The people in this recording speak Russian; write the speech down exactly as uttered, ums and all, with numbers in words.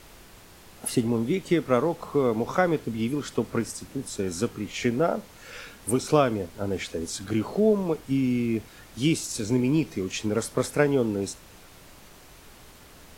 В седьмом веке пророк Мухаммед объявил, что проституция запрещена. В исламе она считается грехом, и есть знаменитые, очень распространенные